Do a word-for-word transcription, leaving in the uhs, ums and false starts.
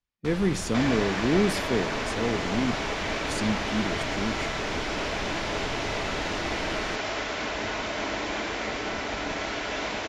Every summer a Rules Fair is held in Saint Peter's Church.